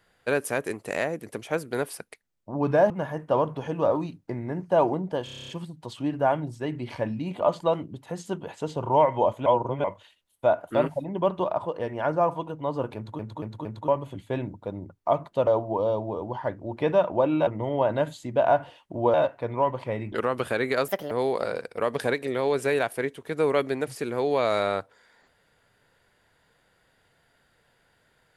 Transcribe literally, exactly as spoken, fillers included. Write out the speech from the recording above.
ثلاث ساعات انت قاعد انت مش حاسس بنفسك. وده هنا حته برضه حلوه قوي، ان انت وانت شفت التصوير ده عامل ازاي بيخليك اصلا بتحس باحساس الرعب وافلام الرعب. ف... فانا امم خليني برضه اخد، يعني عايز اعرف وجهه نظرك، انت كنت كنت كنت كنت رعب في الفيلم كان اكتر و... و... وحاج... وكده، ولا ان هو نفسي بقى وكان رعب خارجي؟ الرعب خارجي قصدك اللي هو آه، رعب خارجي اللي هو زي العفاريت وكده، ورعب النفسي اللي هو